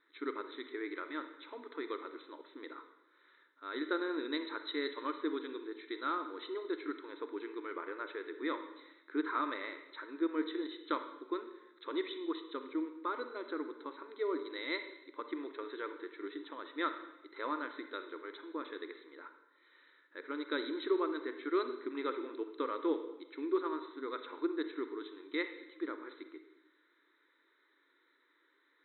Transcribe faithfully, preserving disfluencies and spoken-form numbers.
대출을 받으실 계획이라면 처음부터 이걸 받을 수는 없습니다. 아, 일단은 은행 자체의 전월세 보증금 대출이나 뭐 신용대출을 통해서 보증금을 마련하셔야 되고요. 그 다음에 잔금을 치른 시점 혹은 전입신고 시점 중 빠른 날짜로부터 삼 개월 이내에 이 버팀목 전세자금 대출을 신청하시면 대환할 수 있다는 점을 참고하셔야 되겠습니다. 그러니까 임시로 받는 대출은 금리가 조금 높더라도 이 중도상환 수수료가 적은 대출을 고르시는 게 팁이라고 할 수 있겠습니다.